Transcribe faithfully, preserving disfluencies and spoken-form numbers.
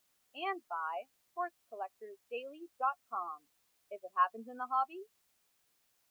and by sports collectors daily dot com. If it happens in the hobby,